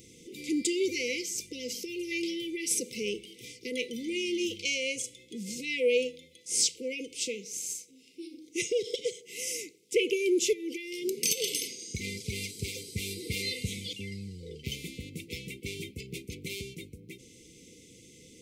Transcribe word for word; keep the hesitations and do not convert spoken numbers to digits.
You can do this by following our recipe, and it really is very scrumptious. Dig in, children.